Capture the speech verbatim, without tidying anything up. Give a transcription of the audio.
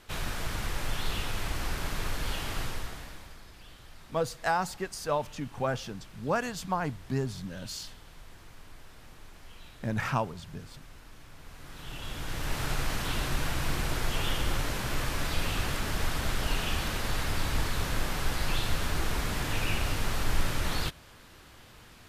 must ask itself two questions. What is my business? And how is business?